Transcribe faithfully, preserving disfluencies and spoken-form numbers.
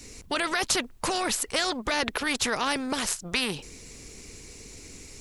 What a wretched, coarse, ill-bred creature I must be!